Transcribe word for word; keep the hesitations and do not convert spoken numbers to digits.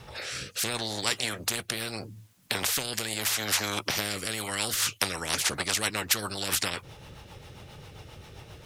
So that'll let you dip in and solve any issues you have anywhere else in the roster, because right now Jordan Love's not